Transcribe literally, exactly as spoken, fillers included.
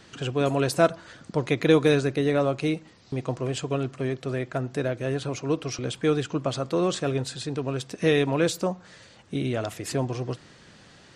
que se pueda molestar, porque creo que desde que he llegado aquí mi compromiso con el proyecto de cantera que hay es absoluto. Les pido disculpas a todos si alguien se siente molesto, eh, molesto y a la afición, por supuesto.